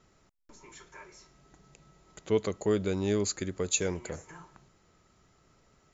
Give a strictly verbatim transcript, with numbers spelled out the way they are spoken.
кто такой даниил скрипаченко